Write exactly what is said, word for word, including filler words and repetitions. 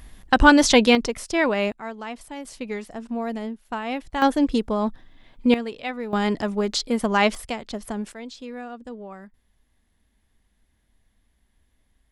Upon this gigantic stairway are life-size figures of more than five thousand people, nearly every one of which is a life sketch of some French hero of the war.